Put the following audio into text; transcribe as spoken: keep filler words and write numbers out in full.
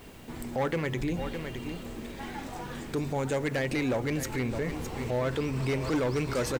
automatically automatically तुम पहुंच जाओगे डायरेक्टली लॉगिन स्क्रीन पे और तुम गेम को लॉगिन कर सकते